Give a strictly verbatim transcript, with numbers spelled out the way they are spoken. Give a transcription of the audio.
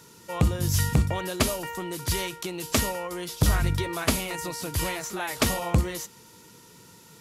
On the low from the Jake and the Taurus, trying to get my hands on some grants like Horace.